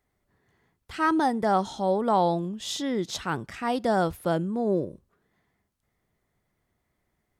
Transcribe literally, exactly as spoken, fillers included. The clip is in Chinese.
他们的喉咙是敞开的坟墓。